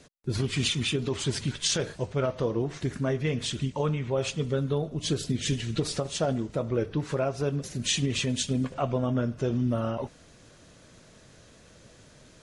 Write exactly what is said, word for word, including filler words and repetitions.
Zwróciliśmy się do wszystkich trzech operatorów, tych największych, i oni właśnie będą uczestniczyć w dostarczaniu tabletów razem z tym trzymiesięcznym abonamentem na